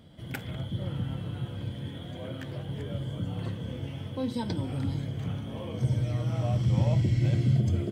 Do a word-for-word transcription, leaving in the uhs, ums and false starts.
Poi si annoda.